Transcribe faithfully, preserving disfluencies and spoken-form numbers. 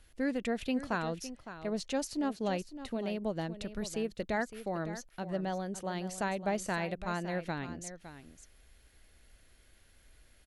Through the drifting clouds, there was just enough light to enable them to perceive the dark forms of the melons lying side by side upon their vines.